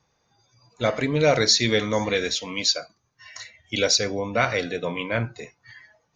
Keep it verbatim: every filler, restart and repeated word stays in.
La primera recibe el nombre de sumisa y la segunda el de dominante.